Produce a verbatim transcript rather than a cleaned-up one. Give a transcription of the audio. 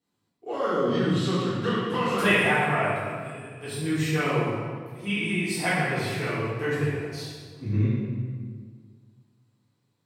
Why are you such a good person? Hey, Ackroyd, this new show, he, he's having this show, Thursday nights. Mm-hmm.